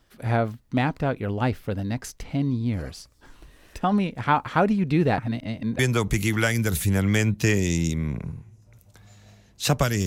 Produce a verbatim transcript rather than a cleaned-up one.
have mapped out your life for the next ten years. Tell me, how how do you do that? And, and... Viendo Peaky Blinders finalmente y ya paré.